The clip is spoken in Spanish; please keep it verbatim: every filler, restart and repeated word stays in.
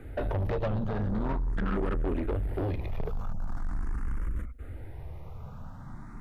completamente desnudo en un lugar público. Uy.